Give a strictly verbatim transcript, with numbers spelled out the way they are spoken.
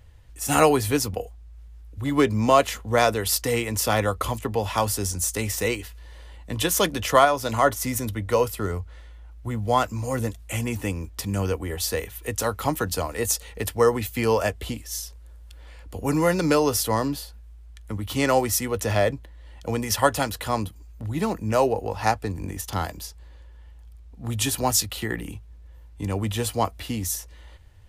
it's not always visible. We would much rather stay inside our comfortable houses and stay safe. And just like the trials and hard seasons we go through, we want more than anything to know that we are safe. It's our comfort zone. It's it's where we feel at peace. But when we're in the middle of storms and we can't always see what's ahead, and when these hard times come, we don't know what will happen in these times. We just want security. You know, we just want peace.